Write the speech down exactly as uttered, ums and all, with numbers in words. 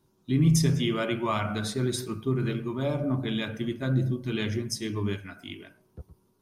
L'iniziativa riguarda sia le strutture del governo che le attività di tutte le agenzie governative.